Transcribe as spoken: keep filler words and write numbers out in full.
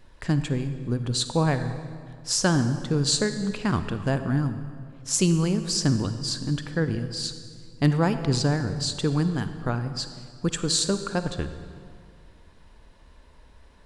Country lived a squire, son to a certain count of that realm, seemly of semblance and courteous, and right desirous to win that prize which was so coveted.